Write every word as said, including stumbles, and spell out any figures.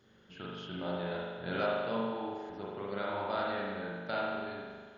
przy otrzymaniu laptopów z oprogramowaniem tablet